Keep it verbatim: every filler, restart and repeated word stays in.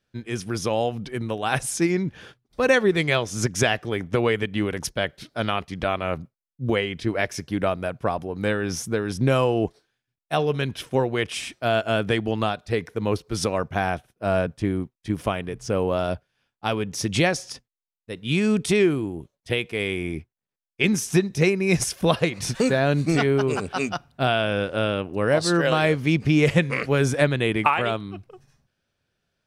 is resolved in the last scene, but everything else is exactly the way that you would expect an Aunty Donna way to execute on that problem. There is there is no element for which uh, uh, they will not take the most bizarre path uh, to to find it. So uh, I would suggest that you too take a instantaneous flight down to uh, uh, wherever Australia. My V P N was emanating I, from.